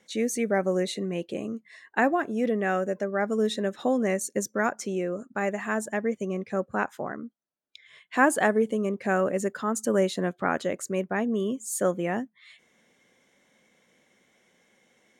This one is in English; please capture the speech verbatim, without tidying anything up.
juicy revolution making, I want you to know that the revolution of wholeness is brought to you by the Has Everything and Co. platform. Has Everything and Co. is a constellation of projects made by me, Sylvia,